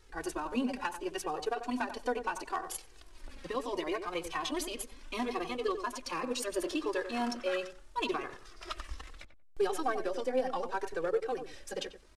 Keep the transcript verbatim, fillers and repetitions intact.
cards as well, bringing the capacity of this wallet to about twenty-five to thirty plastic cards. The billfold area accommodates cash and receipts, and we have a handy little plastic tag which serves as a key holder and a money divider. We also line the billfold area and all the pockets with a rubbery coating so that your